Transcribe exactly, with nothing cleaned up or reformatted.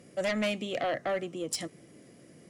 So there may be or already be a template